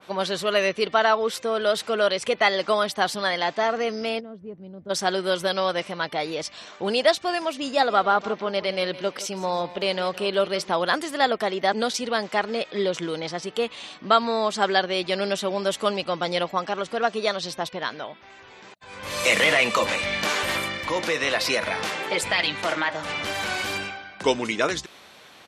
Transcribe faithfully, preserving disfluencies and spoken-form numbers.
Como se suele decir, para gusto los colores. ¿Qué tal? ¿Cómo estás? Una de la tarde, menos diez minutos. Saludos de nuevo de Gemma Calles. Unidas Podemos Villalba va a proponer en el próximo pleno que los restaurantes de la localidad no sirvan carne los lunes. Así que vamos a hablar de ello en unos segundos con mi compañero Juan Carlos Cuerva, que ya nos está esperando. Herrera en COPE. COPE de la Sierra. Estar informado. Comunidades de...